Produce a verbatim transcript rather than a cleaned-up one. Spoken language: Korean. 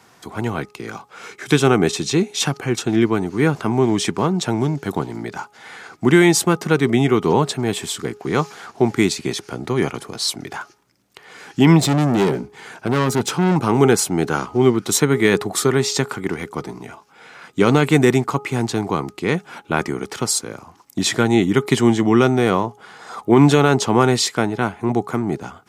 환영할게요. 휴대전화 메시지 샵 팔공공일 번이고요. 단문 오십 원, 장문 백 원입니다. 무료인 스마트 라디오 미니로도 참여하실 수가 있고요. 홈페이지 게시판도 열어두었습니다. 임진희님, 안녕하세요. 처음 방문했습니다. 오늘부터 새벽에 독서를 시작하기로 했거든요. 연하게 내린 커피 한 잔과 함께 라디오를 틀었어요. 이 시간이 이렇게 좋은지 몰랐네요. 온전한 저만의 시간이라 행복합니다.